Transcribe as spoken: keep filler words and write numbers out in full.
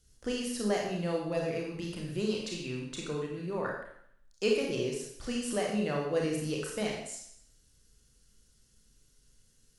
Please to let me know whether it would be convenient to you to go to New York. If it is, please let me know what is the expense.